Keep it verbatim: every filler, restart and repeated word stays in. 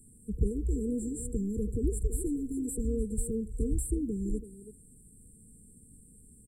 quarenta anos de história, como está sendo organizada a edição tão simbólica